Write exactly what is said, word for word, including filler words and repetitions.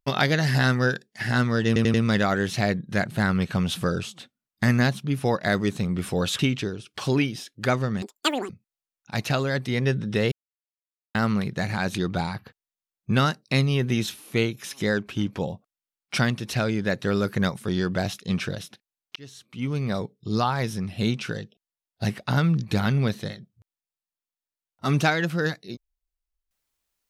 Well, I gotta hammer, hammer it in, in my daughter's head that family comes first. And that's before everything, before teachers, police, government, everyone. I tell her at the end of the day, family that has your back. Not any of these fake, scared people trying to tell you that they're looking out for your best interest. Just spewing out lies and hatred. Like, I'm done with it. I'm tired of her